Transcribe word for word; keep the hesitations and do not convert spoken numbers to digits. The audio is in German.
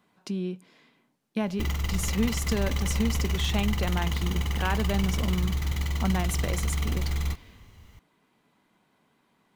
die, ja, die, das, höchste, das höchste Geschenk der Magie, gerade wenn es um Online-Spaces geht.